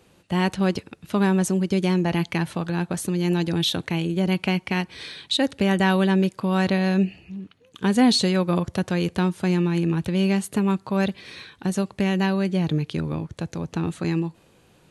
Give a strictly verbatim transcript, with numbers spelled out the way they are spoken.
Tehát, hogy fogalmazunk, hogy, hogy emberekkel foglalkoztam, ugye nagyon sokáig gyerekekkel. Sőt, például, amikor az első jogaoktatói tanfolyamaimat végeztem, akkor azok például gyermekjogaoktató tanfolyamok